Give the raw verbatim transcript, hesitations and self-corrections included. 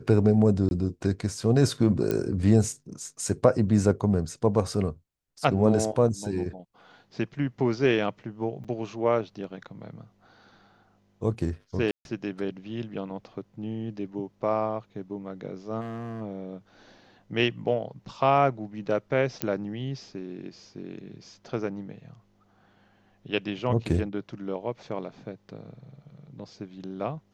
permets-moi de, de te questionner. Est-ce que euh, Vienne, c- c'est pas Ibiza quand même, c'est pas Barcelone? Parce Ah que moi, non, l'Espagne, non, non, c'est... non. C'est plus posé, hein, plus bour- bourgeois, je dirais quand même. Ok, C'est ok. c'est des belles villes bien entretenues, des beaux parcs, des beaux magasins. euh, Mais bon, Prague ou Budapest, la nuit, c'est c'est- c'est très animé, hein. Il y a des gens qui Ok. viennent de toute l'Europe faire la fête euh, dans ces villes-là.